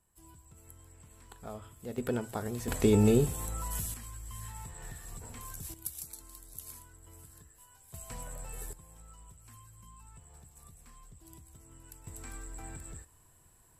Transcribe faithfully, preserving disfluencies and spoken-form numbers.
Oh, jadi penampakannya seperti ini.